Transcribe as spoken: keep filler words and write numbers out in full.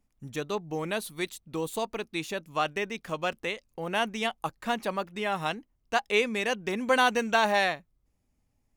ਜਦੋਂ ਬੋਨਸ ਵਿੱਚ ਦੋ ਸੌ ਪ੍ਰਤੀਸ਼ਤ ਵਾਧੇ ਦੀ ਖ਼ਬਰ 'ਤੇ ਉਨ੍ਹਾਂ ਦੀਆਂ ਅੱਖਾਂ ਚਮਕਦੀਆਂ ਹਨ ਤਾਂ ਇਹ ਮੇਰਾ ਦਿਨ ਬਣਾ ਦਿੰਦਾ ਹੈ।